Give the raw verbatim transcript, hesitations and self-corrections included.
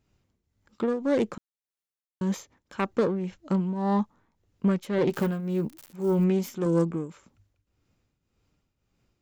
Global economies coupled with A more mature economy would mean slower growth